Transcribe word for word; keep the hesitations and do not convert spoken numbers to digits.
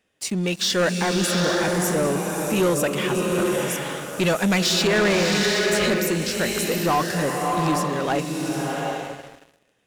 to make sure every single episode feels like it has a purpose? You know, am I sharing tips and tricks that y'all could use in your life?